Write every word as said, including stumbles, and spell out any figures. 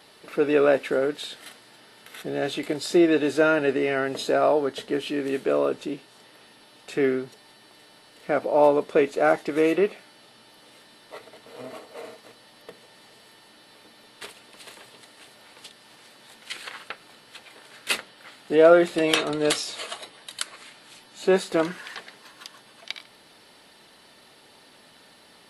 for the electrodes. And as you can see, the design of the iron cell, which gives you the ability to have all the plates activated. The other thing on this system